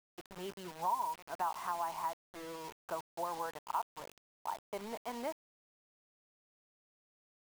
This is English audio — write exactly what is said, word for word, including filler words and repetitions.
may be wrong about how I had to go forward and operate in life. And, and this